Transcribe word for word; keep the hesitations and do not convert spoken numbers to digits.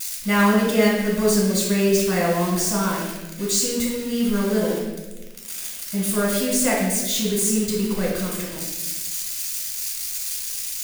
Now and again her bosom was raised by a long sigh, which seemed to relieve her a little, and for a few seconds she would seem to be quite comfortable.